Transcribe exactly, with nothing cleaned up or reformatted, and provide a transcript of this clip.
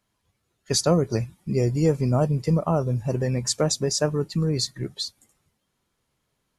Historically, the idea of uniting Timor Island had been expressed by several Timorese groups.